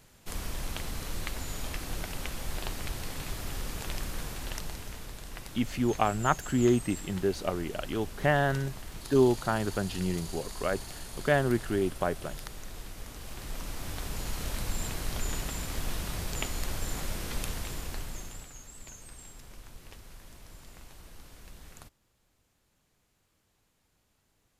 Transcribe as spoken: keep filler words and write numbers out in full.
If you are not creative in this area, you can do kind of engineering work, right? You can recreate pipelines.